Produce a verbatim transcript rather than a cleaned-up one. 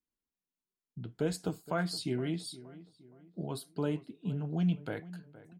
The best-of-five series was played in Winnipeg.